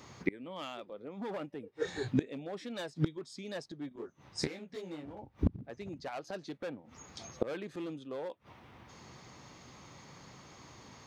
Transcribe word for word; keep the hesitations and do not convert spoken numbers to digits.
You know, uh, but remember one thing, the emotion has to be good, scene has to be good. Same thing, you know, I think చాలా సార్లు చెప్పాను, early films లో